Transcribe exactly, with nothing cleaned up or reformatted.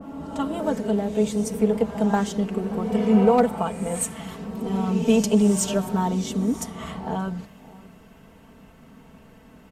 Talking about the collaborations, if you look at Compassionate Gurukot, there will be a lot of partners, um, be it Indian Institute of Management, uh,